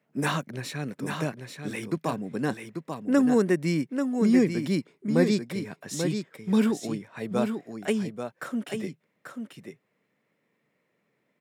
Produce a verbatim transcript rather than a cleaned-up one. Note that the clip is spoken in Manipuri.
ꯅꯍꯥꯛ ꯅꯁꯥ ꯅꯇꯣꯝꯇ ꯂꯩꯕ ꯄꯥꯝꯃꯨꯕꯅ ꯅꯉꯣꯟꯗꯗꯤ ꯃꯤꯑꯣꯏꯕꯒꯤ ꯃꯔꯤ ꯀꯌꯥ ꯑꯁꯤ ꯃꯔꯨꯑꯣꯏ ꯍꯥꯏꯕ ꯑꯩ ꯈꯪꯈꯤꯗꯦ꯫